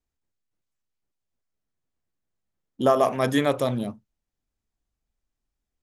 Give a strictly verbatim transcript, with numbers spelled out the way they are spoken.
لا لا، مدينة تانية.